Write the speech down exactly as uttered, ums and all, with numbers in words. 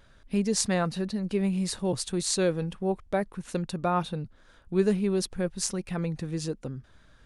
He dismounted, and giving his horse to his servant, walked back with them to Barton, whither he was purposely coming to visit them.